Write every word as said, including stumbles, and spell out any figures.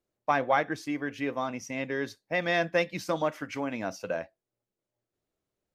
by wide receiver Giovanni Sanders. Hey, man, thank you so much for joining us today.